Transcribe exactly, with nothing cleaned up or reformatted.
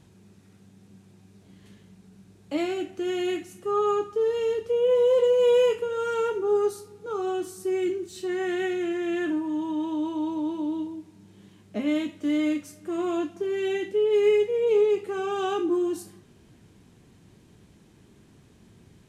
Et ex-Gott dirigamus nos in cielo, et ex-Gott dirigamus